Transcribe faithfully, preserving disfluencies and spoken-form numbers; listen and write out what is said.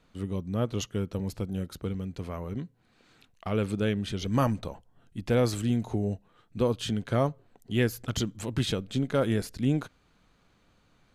wygodna, troszkę tam ostatnio eksperymentowałem, ale wydaje mi się, że mam to. I teraz w linku do odcinka jest, znaczy w opisie odcinka jest link